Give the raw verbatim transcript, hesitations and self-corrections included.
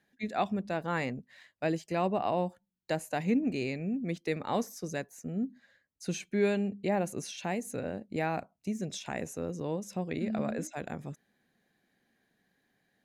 spielt auch mit da rein, weil ich glaube auch, das Dahingehen, mich dem auszusetzen, zu spüren, ja, das ist scheiße, ja, die sind scheiße, so, sorry, aber Mhm. ist halt einfach